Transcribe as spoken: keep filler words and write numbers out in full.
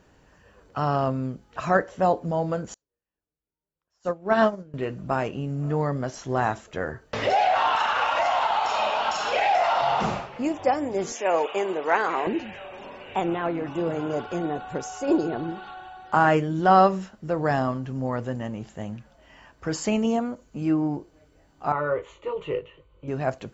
um, heartfelt moments, surrounded by enormous laughter. You've done this show in the round, and now you're doing it in a proscenium. I love the round more than anything. Proscenium, you are stilted. You have to